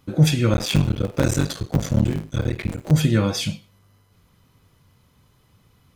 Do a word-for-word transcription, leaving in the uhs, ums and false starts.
Une configuration ne doit pas être confondue avec une configuration.